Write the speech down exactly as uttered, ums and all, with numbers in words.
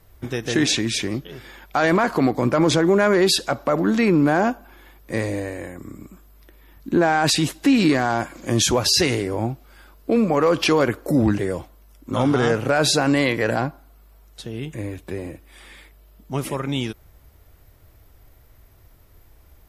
Sí, sí, sí. Además, como contamos alguna vez, a Paulina eh, la asistía en su aseo un morocho hercúleo, nombre de raza negra. Sí. Este, muy fornido.